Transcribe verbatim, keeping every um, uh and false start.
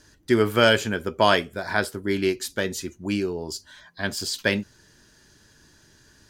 do a version of the bike that has the really expensive wheels and suspension.